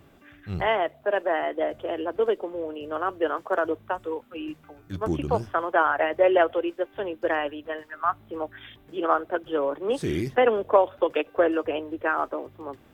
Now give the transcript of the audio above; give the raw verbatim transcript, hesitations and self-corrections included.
mm. e prevede che laddove i comuni non abbiano ancora adottato il P U D, il non P U D, si possano dare delle autorizzazioni brevi nel massimo di novanta giorni, sì. per un costo che è quello che è indicato, insomma,